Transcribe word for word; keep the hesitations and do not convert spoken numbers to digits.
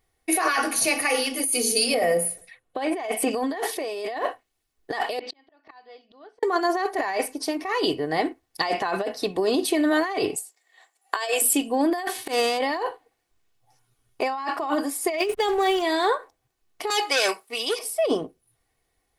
Me falado que tinha caído esses dias. Pois é, segunda-feira. Não, eu tinha trocado ele duas semanas atrás que tinha caído, né? Aí tava aqui bonitinho no meu nariz. Aí segunda-feira eu acordo seis da manhã. Cadê o piercing?